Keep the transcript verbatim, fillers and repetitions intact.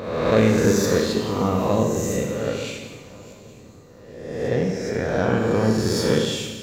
going to switch it on all the way. Okay, so I'm going to switch